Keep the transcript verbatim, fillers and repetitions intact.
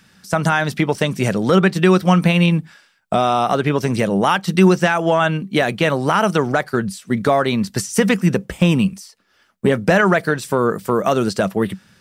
Sometimes people think they had a little bit to do with one painting. Uh, other people think they had a lot to do with that one. Yeah, again, a lot of the records regarding specifically the paintings, we have better records for for other of the stuff where we could